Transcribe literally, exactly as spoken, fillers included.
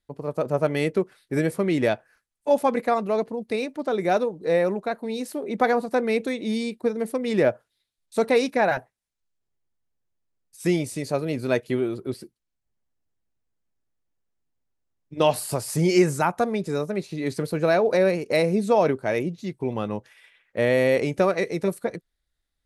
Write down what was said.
pro tra- tratamento e da minha família. Ou fabricar uma droga por um tempo, tá ligado? É, lucrar com isso e pagar o tratamento e, e cuidar da minha família. Só que aí, cara, sim, sim, Estados Unidos, né? Que os, os- Nossa, sim, exatamente, exatamente. O sistema de saúde lá é, é, é irrisório, cara, é ridículo, mano. É, então, é- então fica,